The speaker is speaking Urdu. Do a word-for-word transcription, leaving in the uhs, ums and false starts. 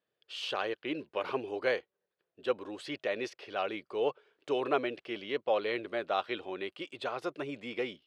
شائقین برہم ہو گئے جب روسی ٹینس کھلاڑی کو ٹورنامنٹ کے لیے پولینڈ میں داخل ہونے کی اجازت نہیں دی گئی۔